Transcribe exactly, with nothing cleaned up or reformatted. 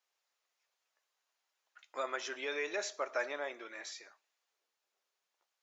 La majoria d'elles pertanyen a Indonèsia.